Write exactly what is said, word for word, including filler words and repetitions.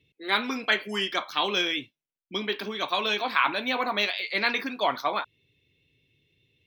งั้นมึงไปคุยกับเขาเลยมึงไปคุยกับเขาเลยเขาถามแล้วเนี่ยว่าทำไมไอ้นั่นได้ขึ้นก่อนเขาอ่ะ